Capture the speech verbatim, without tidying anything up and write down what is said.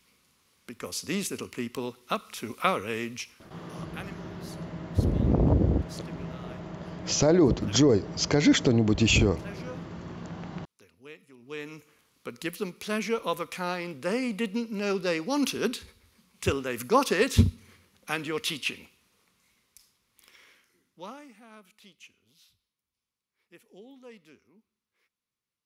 Because these little people, up to our age, are animals, respond to stimuli. Салют, Джой, скажи что-нибудь еще. They'll win, you'll win, but give them pleasure of a kind they didn't know they wanted till they've got it, and you're teaching. Why have teachers if all they do